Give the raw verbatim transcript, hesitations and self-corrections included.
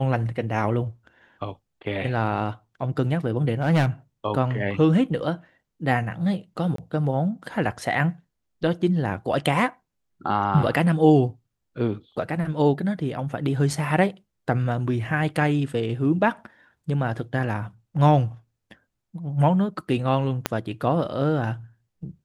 ngon lành cành đào luôn. Nên OK. là ông cân nhắc về vấn đề đó nha. Còn OK. hơn hết nữa, Đà Nẵng ấy có một cái món khá đặc sản, đó chính là gỏi cá, gỏi À, cá Nam ô. ừ, Gỏi cá Nam ô cái đó thì ông phải đi hơi xa đấy, tầm à, mười hai cây về hướng Bắc, nhưng mà thực ra là ngon, món nó cực kỳ ngon luôn và chỉ có ở à,